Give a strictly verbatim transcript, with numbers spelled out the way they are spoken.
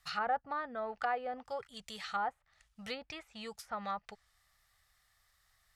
भारतमा नौकायनको इतिहास ब्रिटिस युगसम्म पुग्छ।